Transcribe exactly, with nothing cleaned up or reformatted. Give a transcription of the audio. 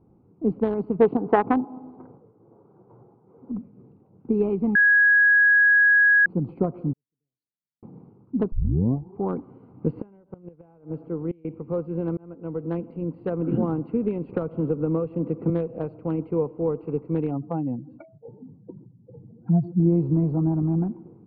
Is there a sufficient second? The ayes and instructions. The report. The senator from Nevada, Mister Reed, proposes an amendment numbered nineteen seventy-one to the instructions of the motion to commit S twenty-two oh four to the Committee on Finance. Ask the ayes and nays on that amendment.